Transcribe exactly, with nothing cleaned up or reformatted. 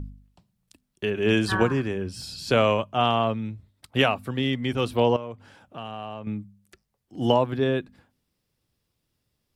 It is uh, what it is. So, um, yeah, for me, Mythos Volo, um, loved it.